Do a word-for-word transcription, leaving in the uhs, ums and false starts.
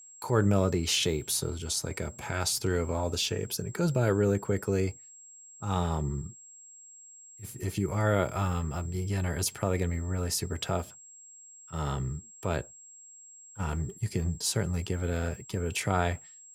chord melody shapes. So just like a pass through of all the shapes, and it goes by really quickly. Um, if if you are a, um, a beginner, it's probably going to be really super tough. Um, but um, you can certainly give it a give it a try.